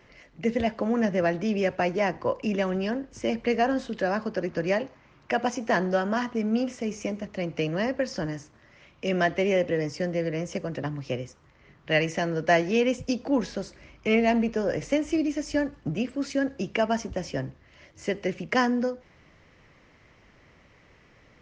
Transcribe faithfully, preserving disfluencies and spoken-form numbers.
Desde las comunas de Valdivia, Payaco y La Unión se desplegaron su trabajo territorial capacitando a más de mil seiscientas treinta y nueve personas en materia de prevención de violencia contra las mujeres, realizando talleres y cursos en el ámbito de sensibilización, difusión y capacitación, certificando